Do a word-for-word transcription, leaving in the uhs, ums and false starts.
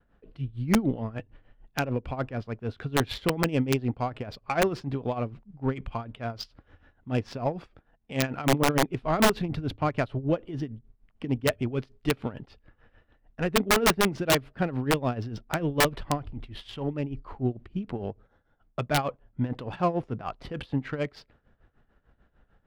What do you want out of a podcast like this? Because there's so many amazing podcasts. I listen to a lot of great podcasts myself, and I'm wondering, if I'm listening to this podcast, what is it going to get me? What's different? And I think one of the things that I've kind of realized is I love talking to so many cool people about mental health, about tips and tricks.